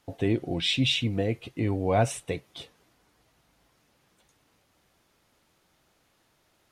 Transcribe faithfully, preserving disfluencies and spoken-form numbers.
Aux Chichimèques et aux Aztèques.